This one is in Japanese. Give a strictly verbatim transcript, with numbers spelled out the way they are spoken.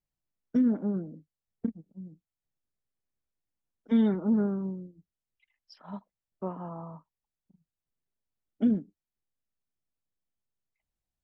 うんうん。うんうん。うんうん。そっか。うん。